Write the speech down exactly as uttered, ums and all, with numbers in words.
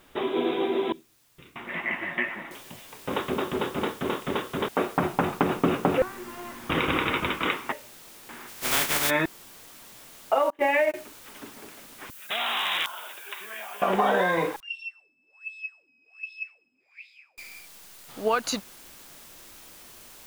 Okay. What to